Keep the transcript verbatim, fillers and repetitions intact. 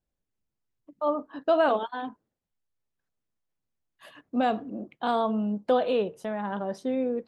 ก็ก็แบบว่าแบบเอ่มตัวเอกใช่ไหมคะเขาชื่อ